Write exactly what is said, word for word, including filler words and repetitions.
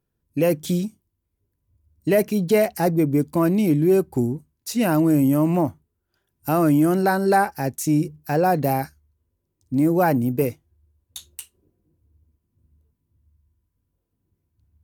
Lẹ́kí. Lẹ́kí jẹ́ agbègbè kan ní ìlú Èkó tí àwọn èèyàn mọ̀. Àwọn èèyàn ńláńlá àti aládàáni wà níbẹ̀.